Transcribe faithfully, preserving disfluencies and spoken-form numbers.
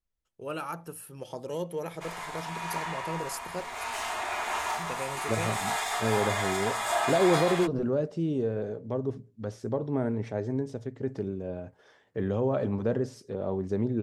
ولا قعدت في محاضرات ولا حضرت حاجه عشان تاخد ساعات معتمده، بس انت خدت. انت فاهم ده الفكره؟ حقيقي. ايوه ده حقيقي. لا وبرضه دلوقتي آه، برضه بس برضه ما مش عايزين ننسى فكره ال- اللي هو المدرس آه، او الزميل